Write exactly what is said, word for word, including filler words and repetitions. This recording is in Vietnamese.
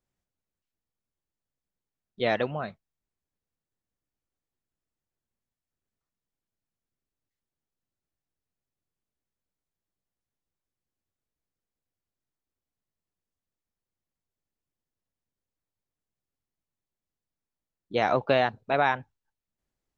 Dạ đúng rồi. Dạ ok anh, bye bye anh.